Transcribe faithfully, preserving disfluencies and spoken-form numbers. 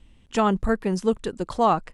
John Perkins looked at the clock.